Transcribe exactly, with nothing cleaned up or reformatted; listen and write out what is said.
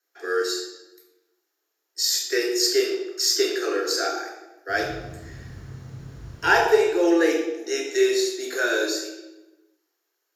Versus skin, skin, skin color side, right? I think Old Lake did this because